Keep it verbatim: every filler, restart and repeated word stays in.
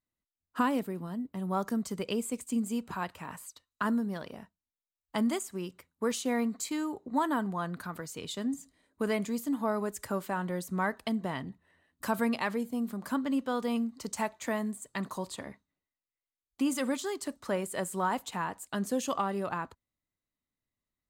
Hi, everyone, and welcome to the A sixteen Z podcast. I'm Amelia. And this week, we're sharing two one-on-one conversations with Andreessen Horowitz co-founders Mark and Ben, covering everything from company building to tech trends and culture. These originally took place as live chats on social audio app.